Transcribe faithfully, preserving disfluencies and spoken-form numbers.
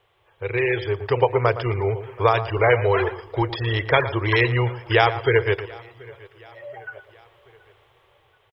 Reze kutongwa kwematunhu va July Moyo kuti kadzuru yenyu yakuperefeta.